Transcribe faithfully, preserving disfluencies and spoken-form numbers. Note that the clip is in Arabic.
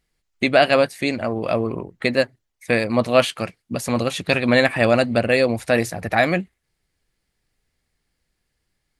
في بقى غابات فين او او كده، في مدغشقر. بس مدغشقر مليانه حيوانات بريه ومفترسه هتتعامل.